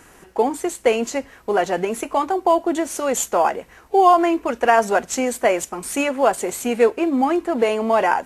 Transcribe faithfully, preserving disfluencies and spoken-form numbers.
consistente, o lajadense conta um pouco de sua história. O homem por trás do artista é expansivo, acessível e muito bem-humorado.